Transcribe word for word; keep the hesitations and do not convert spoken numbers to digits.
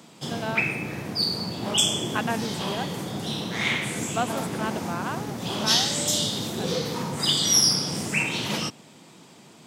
analysiert, was das gerade war, weil